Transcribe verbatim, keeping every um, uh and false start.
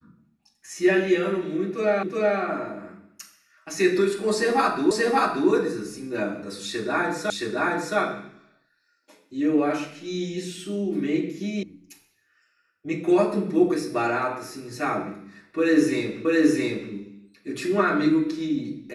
se aliando muito a, muito a, a setores conservadores, conservadores assim, da, da sociedade, sabe? sociedade, sabe? E eu acho que isso meio que me corta um pouco esse barato, assim, sabe? Por exemplo, por exemplo, eu tinha um amigo que